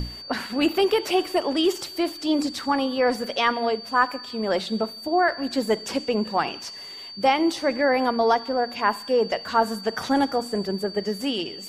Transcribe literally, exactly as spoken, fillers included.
We think it takes at least fifteen to twenty years of amyloid plaque accumulation before it reaches a tipping point, then triggering a molecular cascade that causes the clinical symptoms of the disease.